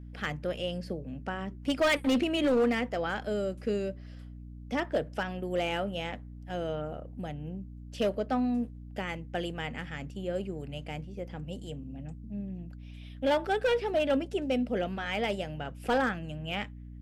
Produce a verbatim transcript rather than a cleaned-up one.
ผ่านตัวเองสูงป่ะพี่ก็อันนี้พี่ไม่รู้นะแต่ว่าเออคือถ้าเกิดฟังดูแล้วเงี้ยเออเหมือนเชลก็ต้องการปริมาณอาหารที่เยอะอยู่ในการที่จะทำให้อิ่มนะเนาะอืมเราก็ก็ทำไมเราไม่กินเป็นผลไม้ล่ะอย่างแบบฝรั่งอย่างเงี้ย